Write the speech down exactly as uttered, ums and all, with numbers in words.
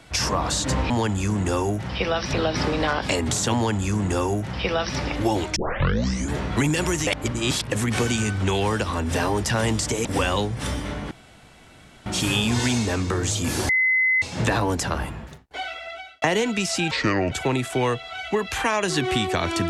Trust someone you know. He loves, he loves me not. And someone you know. He loves me. Won't. Remember that everybody ignored on Valentine's Day? Well, he remembers you. Valentine. At N B C Channel twenty-four, we're proud as a peacock to be